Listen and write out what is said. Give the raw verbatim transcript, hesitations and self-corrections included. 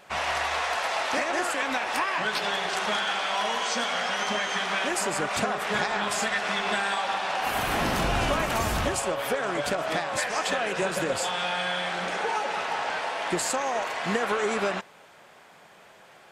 This in the half. This is a tough pass. Right on. This is a very tough pass. Watch how he does this. Gasol never even